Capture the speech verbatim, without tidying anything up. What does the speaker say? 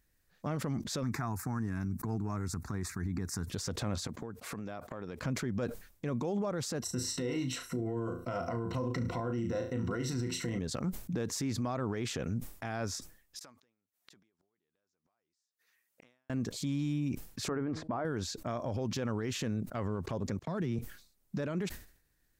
I'm from Southern California, and Goldwater is a place where he gets a, just a ton of support from that part of the country. But, you know, Goldwater sets the stage for uh, a Republican Party that embraces extremism, that sees moderation as something to be avoided as a vice. And he sort of inspires a, a whole generation of a Republican Party that understands